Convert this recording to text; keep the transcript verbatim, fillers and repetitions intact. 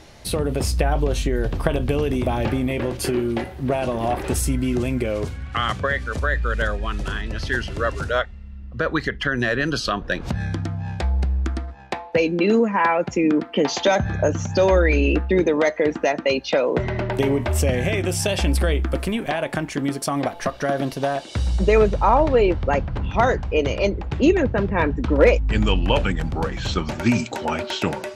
sort of establish your credibility by being able to rattle off the C B lingo. Ah, breaker, breaker there, one nine. This here's a rubber duck. I bet we could turn that into something. They knew how to construct a story through the records that they chose. They would say, hey, this session's great, but can you add a country music song about truck driving to that? There was always like heart in it, and even sometimes grit. In the loving embrace of the Quiet Storm.